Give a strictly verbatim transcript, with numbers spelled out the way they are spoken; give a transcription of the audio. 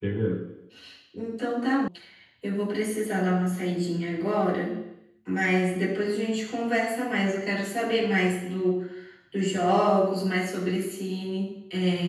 Beleza. Então tá bom. Eu vou precisar dar uma saidinha agora, mas depois a gente conversa mais. Eu quero saber mais do, dos jogos, mais sobre Cine.